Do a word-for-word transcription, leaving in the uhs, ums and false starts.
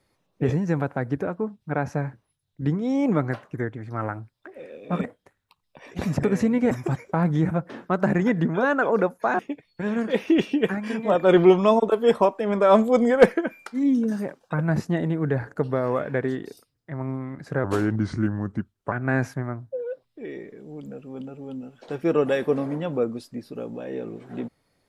Biasanya jam empat pagi tuh aku ngerasa dingin banget gitu di Malang. Oke, itu kesini kayak empat pagi apa? Mataharinya di mana? Oh, udah panas. Anginnya. Matahari belum nongol tapi hotnya minta ampun gitu. Iya, kayak panasnya ini udah kebawa dari emang Surabaya diselimuti panas memang. Eh, benar benar benar. Tapi roda ekonominya bagus di Surabaya loh. Di